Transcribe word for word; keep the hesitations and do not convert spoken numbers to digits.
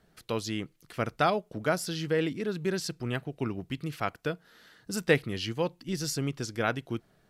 в този квартал, кога са живели и разбира се по няколко любопитни факта за техния живот и за самите сгради, които